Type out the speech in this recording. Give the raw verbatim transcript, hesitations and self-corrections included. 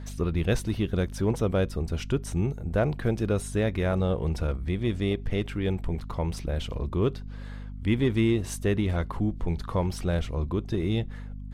oder die restliche Redaktionsarbeit zu unterstützen, dann könnt ihr das sehr gerne unter w w w punkt patreon punkt com slash allgood, w w w punkt steadyhq punkt com slash allgood punkt de